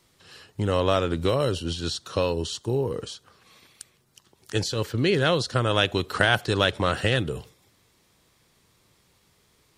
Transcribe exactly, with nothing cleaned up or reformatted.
You know, a lot of the guards was just cold scorers. And so for me, that was kind of like what crafted like my handle.